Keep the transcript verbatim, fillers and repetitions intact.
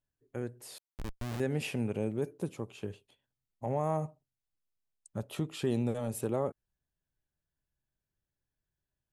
Evet, demişimdir elbette çok şey. Ama ya Türk şeyinde mesela